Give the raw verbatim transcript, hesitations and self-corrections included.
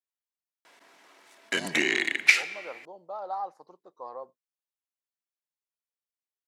Engage. هم بياخدوهم بقى لا على فاتورة الكهربا.